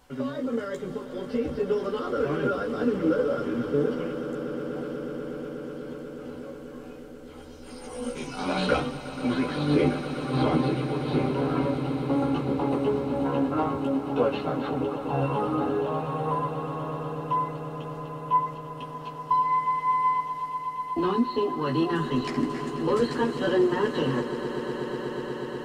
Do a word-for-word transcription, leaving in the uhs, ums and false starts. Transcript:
Five American football teams in Northern Ireland. I, I didn't know that before. Alaska, Musikszene, zwanzig Prozent. Deutschlandfunk. neunzehn Uhr die Nachrichten. Bundeskanzlerin Merkel hat